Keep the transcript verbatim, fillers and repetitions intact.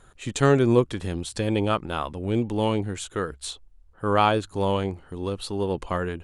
She turned and looked at him, standing up now, the wind blowing her skirts, her eyes glowing, her lips a little parted.